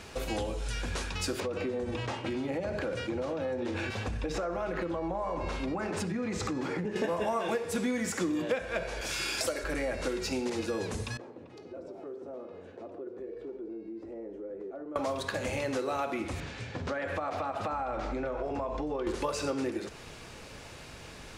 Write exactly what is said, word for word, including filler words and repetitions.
for to fucking give me a haircut, you know? And it's ironic because my mom went to beauty school. My aunt went to beauty school. Started cutting at thirteen years old. That's the first time I put a pair of clippers in these hands right here. I remember I was cutting hair in the lobby, right at five five five, you know, all my boys, busting them niggas.